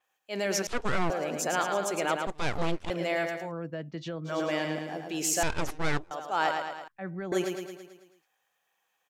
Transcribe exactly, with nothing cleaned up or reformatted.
And there's a couple other things, and I'll, once again, I'll put my link in there for the Digital Nomad visa as well. But I really